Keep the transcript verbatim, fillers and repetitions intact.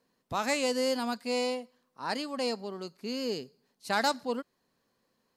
பகை எது நமக்கு? அறிவுடைய பொருளுக்கு சடப்பொருள்